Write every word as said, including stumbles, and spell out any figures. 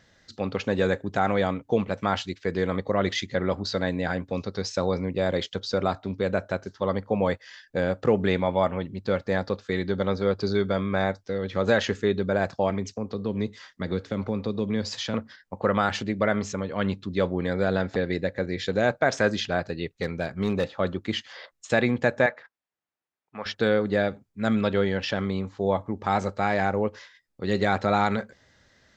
pontos negyedek után olyan komplet második fél idő jön, amikor alig sikerül a huszonegy néhány pontot összehozni, ugye erre is többször láttunk példát, tehát itt valami komoly uh, probléma van, hogy mi történhet ott fél időben az öltözőben, mert uh, hogyha az első fél időben lehet harminc pontot dobni, meg ötven pontot dobni összesen, akkor a másodikban nem hiszem, hogy annyit tud javulni az ellenfél védekezése, de persze ez is lehet egyébként, de mindegy, hagyjuk is. Szerintetek most uh, ugye nem nagyon jön semmi info a klub házatájáról, hogy egyáltalán